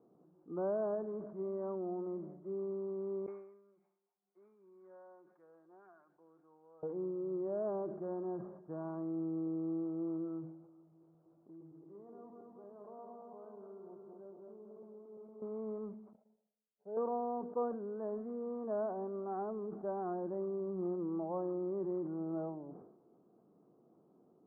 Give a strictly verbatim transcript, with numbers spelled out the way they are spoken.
مالك يوم الدين إياك نعبد وإياك نستعين اهدنا الصراط المستقيم صراط الذين أنعمت عليهم غير المغضوب